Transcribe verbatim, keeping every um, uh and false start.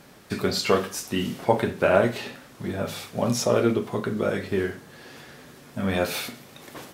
To construct the pocket bag, we have one side of the pocket bag here, and we have